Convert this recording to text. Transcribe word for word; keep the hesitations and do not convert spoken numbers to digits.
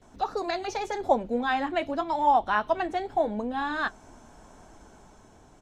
ก็คือแม่งไม่ใช่เส้นผมกูไงแล้วทำไมกูต้องเอาออกอ่ะก็มันเส้นผมมึงอ่ะ